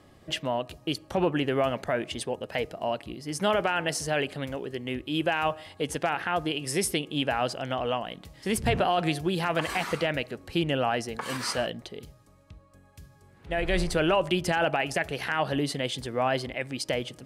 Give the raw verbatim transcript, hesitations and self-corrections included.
benchmark is probably the wrong approach, is what the paper argues. It's not about necessarily coming up with a new eval, it's about how the existing evals are not aligned. So this paper argues we have an epidemic of penalizing uncertainty. Now, it goes into a lot of detail about exactly how hallucinations arise in every stage of the